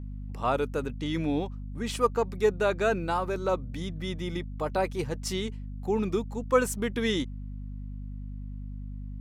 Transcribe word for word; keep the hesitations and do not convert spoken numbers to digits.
ಭಾರತದ್ ಟೀಮು ವಿಶ್ವಕಪ್ ಗೆದ್ದಾಗ ನಾವೆಲ್ಲ ಬೀದ್ಬೀದಿಲಿ ಪಟಾಕಿ ಹಚ್ಚಿ ಕುಣ್ದು ಕುಪ್ಪಳ್ಸ್ಬಿಟ್ವಿ.